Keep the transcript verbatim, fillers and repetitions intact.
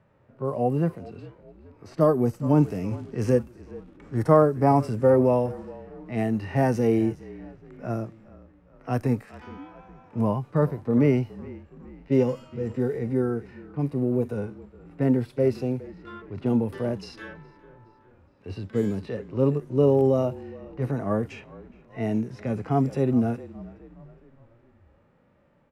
for all the differences. Let's start with one thing, is that the guitar balances very well and has a, uh, I think, well, perfect for me, feel. If you're, if you're comfortable with a Fender spacing with jumbo frets, this is pretty much it. Little, little uh, different arch, and it's got the compensated nut.